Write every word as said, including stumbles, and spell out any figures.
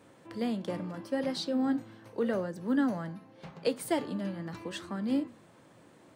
پلین گرماتیا لشیوان و لوازبونوان. اکثر اینای نخوشخانه